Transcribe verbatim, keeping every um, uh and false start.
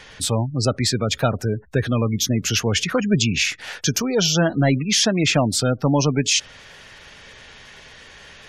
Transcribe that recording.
Co zapisywać karty technologicznej przyszłości, choćby dziś? Czy czujesz, że najbliższe miesiące to może być